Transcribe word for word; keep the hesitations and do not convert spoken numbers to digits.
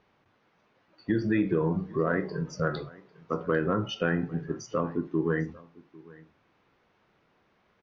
Tuesday dawned bright and sunny, but by lunchtime it had started to rain.